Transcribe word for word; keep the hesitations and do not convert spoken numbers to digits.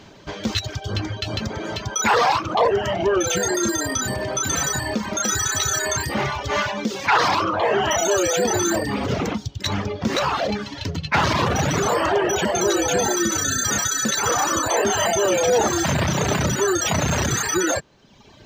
Over two. Over two. Over two. Over two.